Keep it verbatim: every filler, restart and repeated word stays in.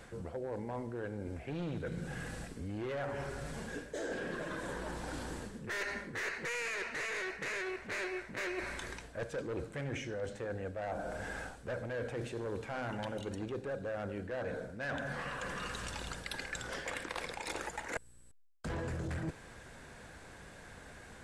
whoremongering heathen. Yeah. That's that little finisher I was telling you about. That one there takes you a little time on it, but if you get that down, you got it. Now,